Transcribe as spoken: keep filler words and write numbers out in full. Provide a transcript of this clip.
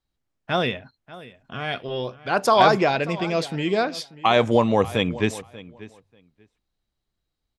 Hell yeah. Hell yeah. All right. Well, that's all I got. Anything else from you guys? I have one more thing. This